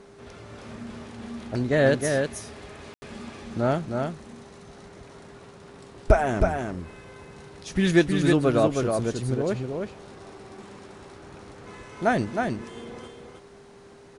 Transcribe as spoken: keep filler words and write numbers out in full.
Und jetzt? Und jetzt? Na, na? Bam! Bam! Das Spiel wird sowieso bei der Abstürzen, werde ich mit euch? Nein, nein!